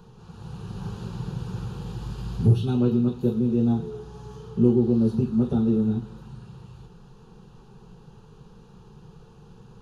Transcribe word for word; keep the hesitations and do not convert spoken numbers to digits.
घोषणाबाजी मत करने देना, लोगों को नजदीक मत आने देना,